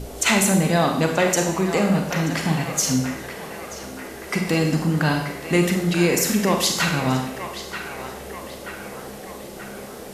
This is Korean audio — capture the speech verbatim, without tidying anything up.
차에서 내려 몇 발자국을 떼어놓던 그날 아침, 그때 누군가 내 등 뒤에 소리도 없이 다가와